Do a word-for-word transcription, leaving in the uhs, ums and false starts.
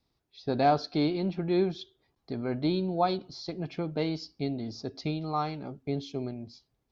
Sadowsky introduced the Verdine White signature bass in the Satin line of instruments.